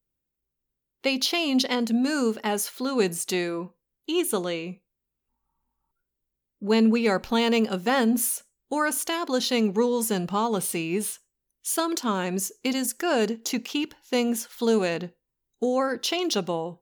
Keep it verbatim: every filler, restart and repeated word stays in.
They change and move as fluids do, easily. When we are planning events or establishing rules and policies, sometimes it is good to keep things fluid or changeable.